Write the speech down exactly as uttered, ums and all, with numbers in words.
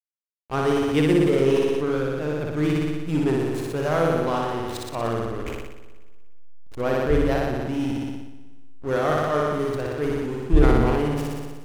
on a given day for a, a brief few minutes, but our lives are worship. So I pray that would be where our heart is. I pray to include our minds